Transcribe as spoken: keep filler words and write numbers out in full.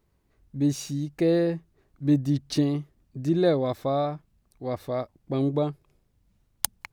Besike beditse, dile wafa wafa kpangba.